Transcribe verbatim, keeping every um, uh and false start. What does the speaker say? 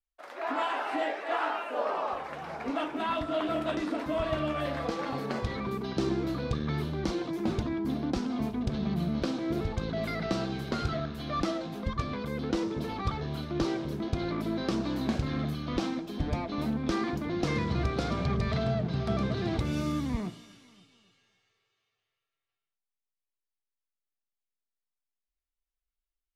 Ma che cazzo! Un applauso agli organizzatori e a Lorenzo.